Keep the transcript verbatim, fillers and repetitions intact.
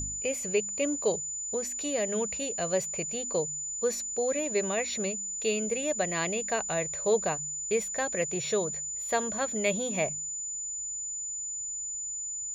इस विक्टिम को, उसकी अनूठी अवस्थिति को, उस पूरे विमर्श में, केंद्रीय बनाने का अर्थ होगा, इसका प्रतिशोध, संभव नहीं है।